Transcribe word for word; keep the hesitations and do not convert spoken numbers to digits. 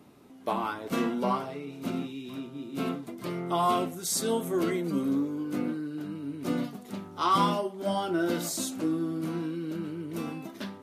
By the light of the silvery moon, I wanna spoon